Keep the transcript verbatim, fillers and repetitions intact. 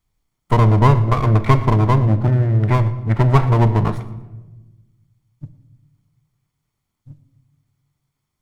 في رمضان بقى الماتشات في رمضان بيكون جامد، بيكون زحمة جدا أصلا.